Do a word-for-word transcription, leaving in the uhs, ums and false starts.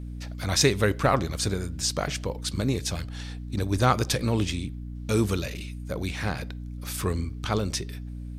And I say it very proudly, and I've said it at the dispatch box many a time, you know, without the technology overlay that we had from Palantir,